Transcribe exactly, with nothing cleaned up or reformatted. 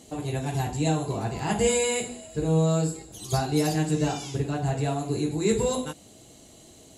menyediakan hadiah untuk adik-adik. Terus Mbak Liana juga memberikan hadiah untuk ibu-ibu.